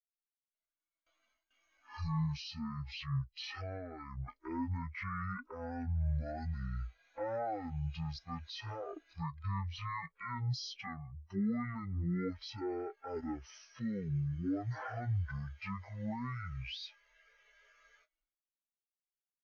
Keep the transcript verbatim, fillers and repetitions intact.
Who saves you time, energy, and money, and is the tap that gives you instant boiling water at a full one hundred degrees.